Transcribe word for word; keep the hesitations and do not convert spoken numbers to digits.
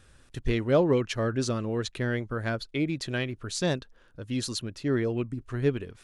To pay railroad charges on ores carrying perhaps eighty to ninety percent of useless material would be prohibitive.